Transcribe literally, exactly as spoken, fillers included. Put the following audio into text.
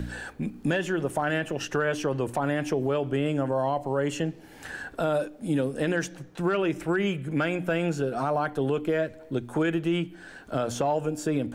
measure the financial stress or the financial well-being of our operation. Uh, you know, and there's th really three main things that I like to look at: liquidity, uh, solvency, and